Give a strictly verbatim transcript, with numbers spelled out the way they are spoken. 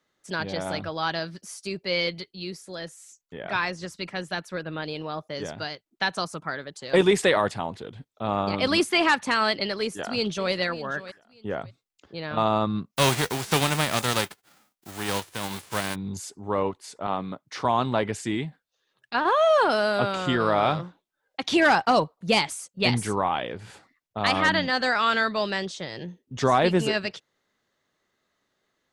It's not yeah. just like a lot of stupid, useless yeah. guys just because that's where the money and wealth is. Yeah. But that's also part of it too. At least they are talented. Um, yeah, at least they have talent, and at least yeah. we enjoy their we work. Enjoy, yeah. You know. Um. Oh, here. So one of my other like real film friends wrote um, Tron Legacy. Oh. Akira. Akira. Oh, yes. Yes. And Drive. Um, I had another honorable mention. Drive Speaking is. Of Akira,